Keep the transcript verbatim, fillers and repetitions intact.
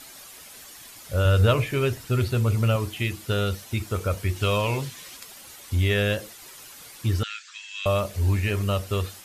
Ďalšiu vec, ktorú sa môžeme naučiť z týchto kapitol, je Izákova húževnatosť